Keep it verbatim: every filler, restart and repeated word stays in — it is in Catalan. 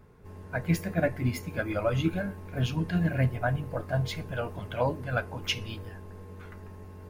Aquesta característica biològica resulta de rellevant importància per al control de la cotxinilla.